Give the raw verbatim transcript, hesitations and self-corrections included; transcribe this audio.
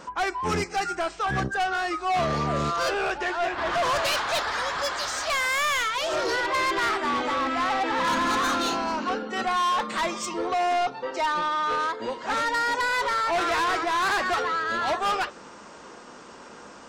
아이 뿌리까지 다 썩었잖아 이거. 아유, 내 걸. 도대체 누구 짓이야? 라라라라라라. 놈들아 간식 먹자. 라라라라. 어, 야, 야, 너 어머가.